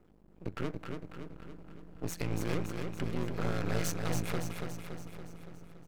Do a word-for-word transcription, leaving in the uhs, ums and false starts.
The group is in way to give a nice comfort.